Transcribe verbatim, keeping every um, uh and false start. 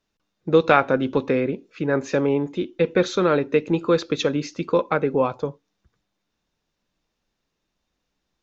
Dotata di poteri, finanziamenti e personale tecnico e specialistico adeguato.